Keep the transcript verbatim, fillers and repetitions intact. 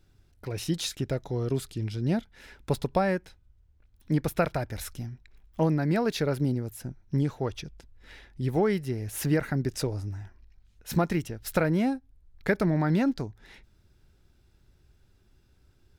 классический такой русский инженер поступает не по-стартаперски. Он на мелочи размениваться не хочет. Его идея сверхамбициозная. Смотрите, в стране к этому моменту